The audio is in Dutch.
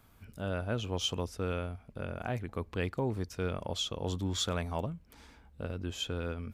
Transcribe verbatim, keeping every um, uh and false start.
Uh, hè, zoals we dat uh, uh, eigenlijk ook pre-COVID uh, als, als doelstelling hadden. Uh, dus uh,